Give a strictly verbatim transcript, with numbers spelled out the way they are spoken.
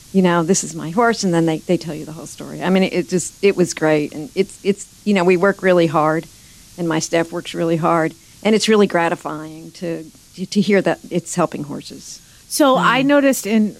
you know, this is my horse. And then they, they tell you the whole story. I mean, it, it just, it was great. And it's, it's, you know, we work really hard and my staff works really hard. And it's really gratifying to, to hear that it's helping horses. So um, I noticed in